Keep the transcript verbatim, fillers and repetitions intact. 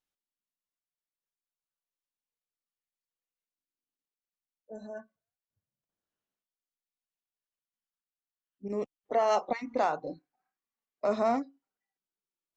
Aham. No, pra, pra entrada. Aham.